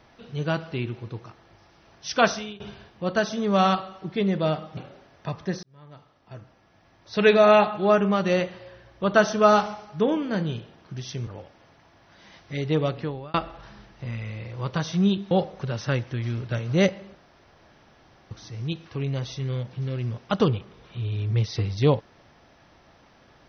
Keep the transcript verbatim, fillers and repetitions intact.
願っていることか。しかし私には受けねばバプテスマがある。それが終わるまで私はどんなに苦しむの。えー、では今日は、えー、私にをくださいという題で、に鳥なしの祈りの後にメッセージを